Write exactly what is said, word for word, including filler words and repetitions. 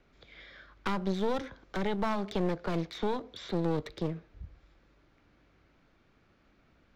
Обзор Рыбалки на кольцо с лодки.